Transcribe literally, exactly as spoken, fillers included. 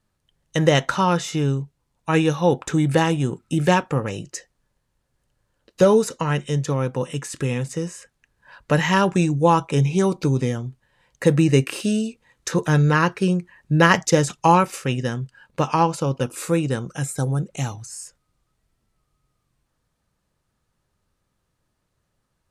and that cause you or your hope to evaluate, evaporate. Those aren't enjoyable experiences, but how we walk and heal through them could be the key to unlocking not just our freedom, but also the freedom of someone else.